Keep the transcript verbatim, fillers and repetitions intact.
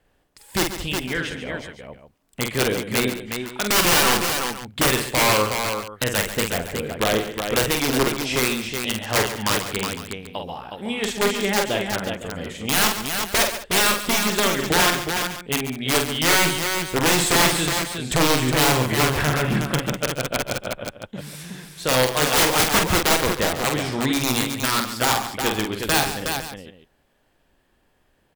fifteen years ago. It could have made, made, I mean, I don't get as far as I think I could, right? right? But I think it would have changed and helped my game a lot. And you just wish you had that kind of information, you know? But, you know, teachers on your born, and you have to use the resources and tools you have of your time. So, like, I, I couldn't put that book down. I was just reading it nonstop because it was fascinating.